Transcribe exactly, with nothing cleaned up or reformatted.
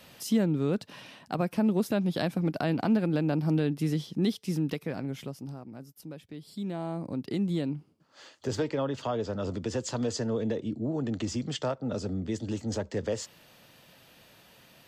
zieren wird. Aber kann Russland nicht einfach mit allen anderen Ländern handeln, die sich nicht diesem Deckel angeschlossen haben? Also zum Beispiel China und Indien. Das wird genau die Frage sein. Also bis jetzt haben wir es ja nur in der E U und den G sieben Staaten. Also im Wesentlichen sagt der Westen,